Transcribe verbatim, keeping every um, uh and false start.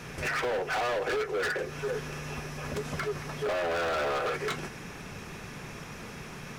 Called Heil Hitler. Uh,